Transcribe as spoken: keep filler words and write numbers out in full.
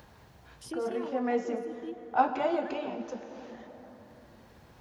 Sí, sí, Corrígeme si... Ok, ok. ent-